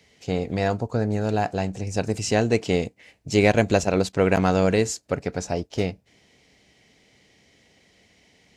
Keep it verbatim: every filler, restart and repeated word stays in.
que me da un poco de miedo la, la inteligencia artificial de que llegue a reemplazar a los programadores, porque pues hay que...